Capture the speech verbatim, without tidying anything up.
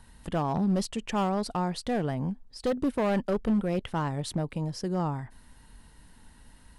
The tall Mister Charles R. Sterling stood before an open grate fire smoking a cigar.